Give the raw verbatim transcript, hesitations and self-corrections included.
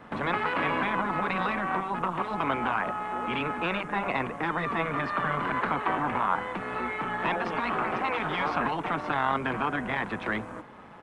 In favor of what he later called the Haldeman diet, eating anything and everything his crew could cook or buy. And despite continued use of ultrasound and other gadgetry,